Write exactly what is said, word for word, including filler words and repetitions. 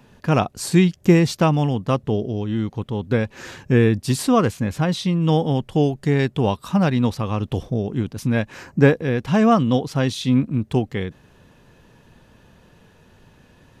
から推計したものだということで、えー、実はですね最新の統計とはかなりの差があるというですね。で、台湾の最新統計